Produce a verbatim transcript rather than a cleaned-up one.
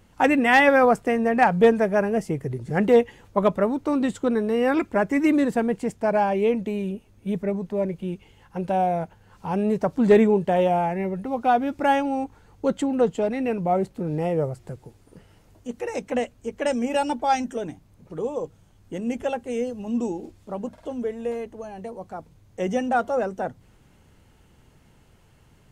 అది న్యాయ వ్యవస్థ ఏంటంటే అభ్యంతరకరంగా స్వీకరించు. అంటే ఒక ప్రభుత్వం తీసుకున్న నిర్ణయాలు ప్రతిదీ మీరు సమీక్షిస్తారా ఏంటి, ఈ ప్రభుత్వానికి అంత అన్ని తప్పులు జరిగి ఉంటాయా అనేటువంటి ఒక అభిప్రాయం వచ్చి ఉండొచ్చు అని నేను భావిస్తున్నాను న్యాయ వ్యవస్థకు. ఇక్కడే ఇక్కడే ఇక్కడే మీరన్న పాయింట్లోనే ఇప్పుడు ఎన్నికలకి ముందు ప్రభుత్వం వెళ్ళేటువంటి అంటే ఒక ఎజెండాతో వెళ్తారు.